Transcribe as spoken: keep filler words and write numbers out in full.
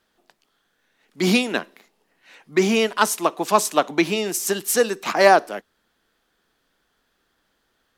بهينك، بهين أصلك وفصلك، وبهين سلسلة حياتك.